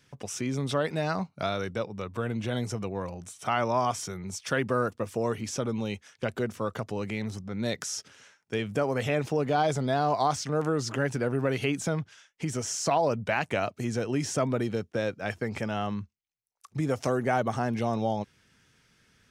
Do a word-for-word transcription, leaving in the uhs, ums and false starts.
couple seasons right now. Uh, they dealt with the Brandon Jennings of the world, Ty Lawson's, Trey Burke before he suddenly got good for a couple of games with the Knicks. They've dealt with a handful of guys, and now Austin Rivers, granted everybody hates him, he's a solid backup. He's at least somebody that that I think can um, be the third guy behind John Wall.